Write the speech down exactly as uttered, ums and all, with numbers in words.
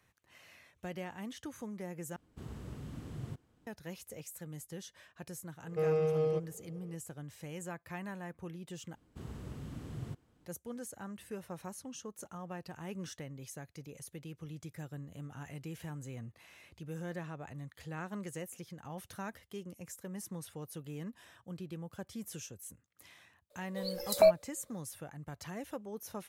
Bei der Einstufung der gesamten rechtsextremistisch hat es nach Angaben von Bundesinnenministerin Faeser keinerlei politischen. Das Bundesamt für Verfassungsschutz arbeite eigenständig, sagte die S P D-Politikerin im A R D-Fernsehen. Die Behörde habe einen klaren gesetzlichen Auftrag, gegen Extremismus vorzugehen und die Demokratie zu schützen. Einen Automatismus für ein Parteiverbotsverfahren